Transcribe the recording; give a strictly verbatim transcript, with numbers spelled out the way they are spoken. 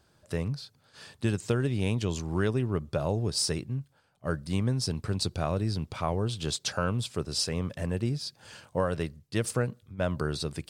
things? Did a third of the angels really rebel with Satan? Are demons and principalities and powers just terms for the same entities? Or are they different members of the